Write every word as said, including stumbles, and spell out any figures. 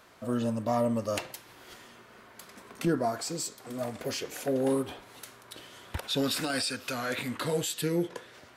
on the bottom of the gearboxes, and then I'll push it forward. So it's nice that uh, it can coast to.